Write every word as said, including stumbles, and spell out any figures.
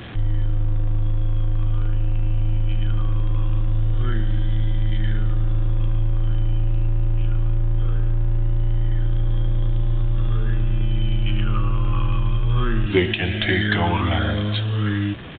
They can take our land.